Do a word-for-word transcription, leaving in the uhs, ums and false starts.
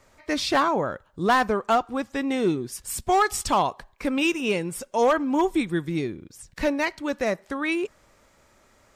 the shower, lather up with the news, sports talk, comedians, or movie reviews. Connect with at three